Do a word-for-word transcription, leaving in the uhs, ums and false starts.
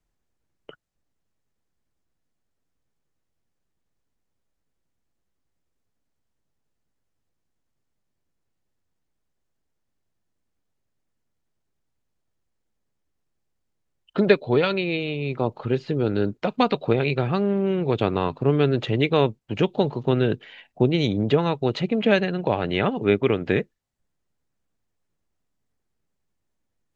근데 고양이가 그랬으면은 딱 봐도 고양이가 한 거잖아. 그러면은 제니가 무조건 그거는 본인이 인정하고 책임져야 되는 거 아니야? 왜 그런데?